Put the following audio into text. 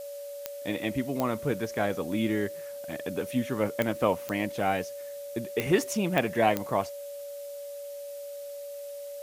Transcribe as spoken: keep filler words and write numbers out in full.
And and people want to put this guy as a leader, uh, the future of an N F L franchise. His team had to drag him across